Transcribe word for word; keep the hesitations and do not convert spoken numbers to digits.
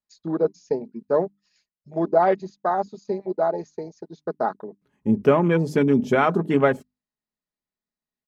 textura de sempre. Então, mudar de espaço sem mudar a essência do espetáculo. Então, mesmo sendo um teatro, quem vai